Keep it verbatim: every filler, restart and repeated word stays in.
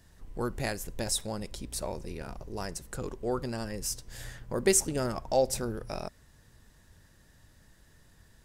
WordPad is the best one. It keeps all the uh, lines of code organized. We're basically going to alter uh,